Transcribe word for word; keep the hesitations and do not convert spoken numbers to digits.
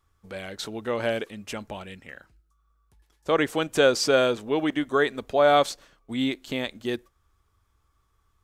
bag. So we'll go ahead and jump on in here. Tony Fuentes says, will we do great in the playoffs? We can't get